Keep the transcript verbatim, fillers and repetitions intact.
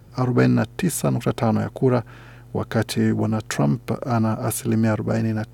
arobaini na tisa nukta tano ya kura, wakati bwana Trump ana asilimia arobaini na